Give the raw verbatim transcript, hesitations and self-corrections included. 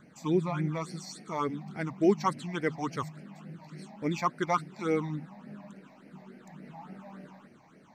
so sein, dass es ähm, eine Botschaft hinter der Botschaft gibt. Und ich habe gedacht, ähm,